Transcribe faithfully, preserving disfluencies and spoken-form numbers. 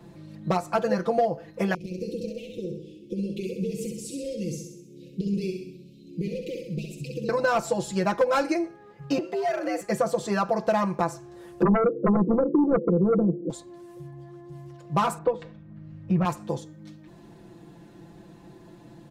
Vas a tener como en la parte de tu trabajo, como que decepciones, donde veo que vas a tener una sociedad con alguien y pierdes esa sociedad por trampas. Bastos y bastos.